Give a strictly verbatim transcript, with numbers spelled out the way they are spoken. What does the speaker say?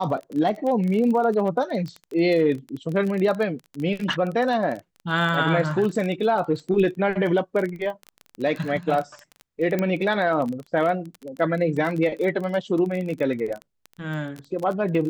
हाँ भाई, लाइक वो मीम वाला जो होता है ना, ये सोशल मीडिया पे मीम्स बनते ना है। हाँ मैं हाँ स्कूल से निकला तो स्कूल इतना डेवलप कर गया। लाइक मैं क्लास एट में निकला ना, मतलब सेवन का मैंने एग्जाम दिया, एट में मैं शुरू में ही निकल गया। हाँ उसके बाद मैं